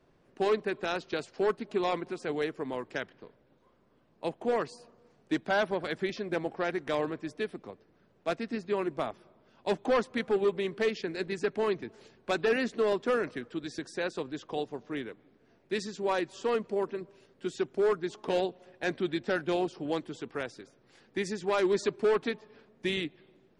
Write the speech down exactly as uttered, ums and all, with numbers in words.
point at us just forty kilometers away from our capital. Of course, the path of efficient democratic government is difficult, but it is the only path. Of course, people will be impatient and disappointed, but there is no alternative to the success of this call for freedom. This is why it's so important to support this call and to deter those who want to suppress it. This is why we supported the